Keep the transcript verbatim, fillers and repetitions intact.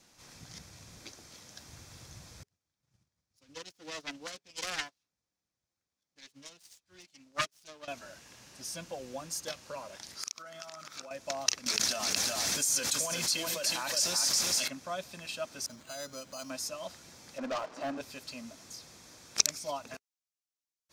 So notice that as I'm wiping it off, there's no streaking whatsoever. It's a simple one-step product. Spray on, wipe off, and you're done. done. This is a twenty-two foot Axis. I can probably finish up this entire boat by myself in about ten to fifteen minutes. Thanks a lot.